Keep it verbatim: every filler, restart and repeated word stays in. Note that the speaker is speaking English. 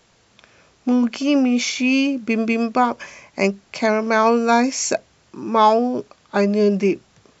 Mugi Meshi Bibimbap and Caramelized Maui Onion Dip